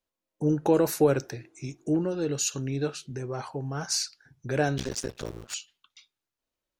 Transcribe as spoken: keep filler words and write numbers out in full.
Un coro fuerte y uno de los sonidos de bajo más grandes de todos.